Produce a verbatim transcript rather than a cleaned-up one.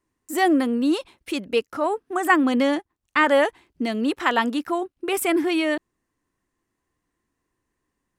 जों नोंनि फिडबेकखौ मोजां मोनो आरो नोंनि फालांगिखौ बेसेन होयो।